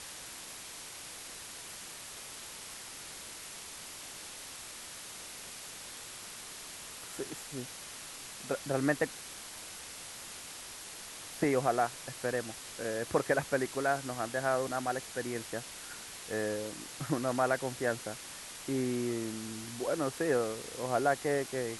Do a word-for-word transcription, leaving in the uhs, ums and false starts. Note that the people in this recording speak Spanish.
Sí, sí. Re- Realmente, sí, ojalá, esperemos. Eh, porque las películas nos han dejado una mala experiencia, eh, una mala confianza. Y bueno, sí, o- ojalá que, que,